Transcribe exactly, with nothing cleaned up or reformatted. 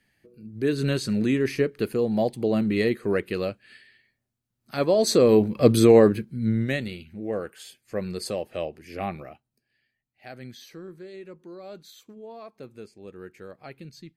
business and leadership to fill multiple M B A curricula. I've also absorbed many works from the self-help genre. Having surveyed a broad swath of this literature, I can see